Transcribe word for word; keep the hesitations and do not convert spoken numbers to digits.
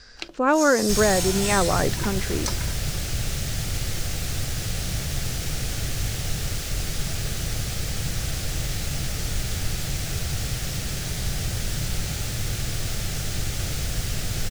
Flour and bread in the Allied countries.